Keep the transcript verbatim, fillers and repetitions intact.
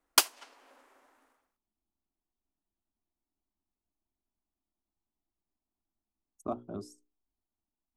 صح يا اسطى.